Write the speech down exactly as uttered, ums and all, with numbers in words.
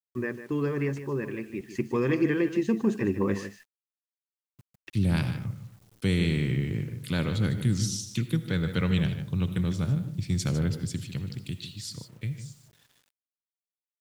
tú deberías poder elegir. Si puedo elegir el hechizo, pues elijo ese. Claro, pero, claro, o sea, que es, creo que depende, pero mira, con lo que nos da y sin saber específicamente qué hechizo es,